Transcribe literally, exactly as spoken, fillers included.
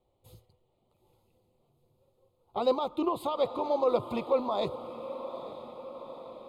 Además, tú no sabes cómo me lo explicó el maestro.